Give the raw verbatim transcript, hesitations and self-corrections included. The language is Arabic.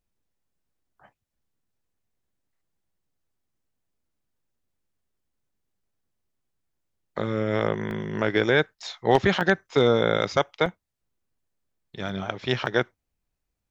آم، مجالات، هو في حاجات آه، ثابتة، يعني في حاجات